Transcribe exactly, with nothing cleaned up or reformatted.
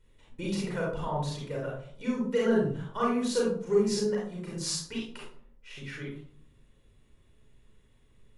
Beating her palms together. "You villain! Are you so brazen that you can speak?" she shrieked.